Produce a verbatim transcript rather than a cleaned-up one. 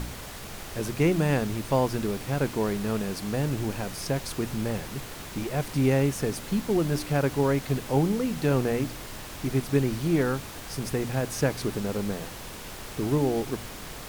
As a gay man, he falls into a category known as men who have sex with men. The F D A says people in this category can only donate if it's been a year since they've had sex with another man. The rule re-